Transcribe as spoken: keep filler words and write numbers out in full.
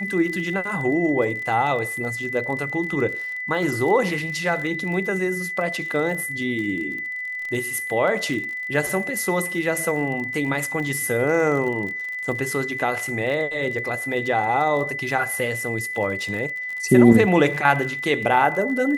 intuito de ir na rua e tal, esse lance de, da contracultura. Mas hoje a gente já vê que muitas vezes os praticantes de, desse esporte já são pessoas que já são, têm mais condição, são pessoas de classe média, classe média alta, que já acessam o esporte, né? Você não vê Sim. molecada de quebrada andando